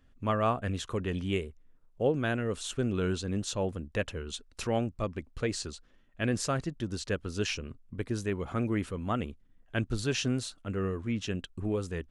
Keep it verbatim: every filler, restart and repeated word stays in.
Marat and his Cordeliers, all manner of swindlers and insolvent debtors, thronged public places and incited to this deposition because they were hungry for money and positions under a regent who was their